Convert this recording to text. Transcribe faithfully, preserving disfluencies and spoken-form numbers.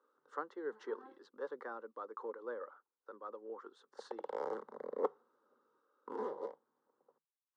The frontier of Chile is better guarded by the Cordillera than by the waters of the sea.